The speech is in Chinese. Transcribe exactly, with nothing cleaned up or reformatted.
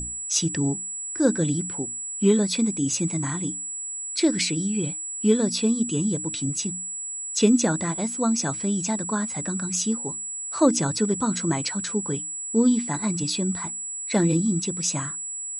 吸毒，个个离谱，娱乐圈的底线在哪里？这个十一月，娱乐圈一点也不平静。前脚大 S 汪小菲一家的瓜才刚刚熄火，后脚就被爆出买超出轨、吴亦凡案件宣判，让人应接不暇。